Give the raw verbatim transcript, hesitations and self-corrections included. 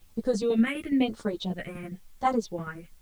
Because you were made and meant for each other, Anne. That is why.